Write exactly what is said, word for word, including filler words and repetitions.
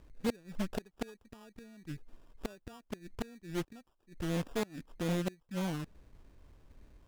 Here, he could afford to buy brandy, so Doctor Brandy was much cheaper in France than it is now.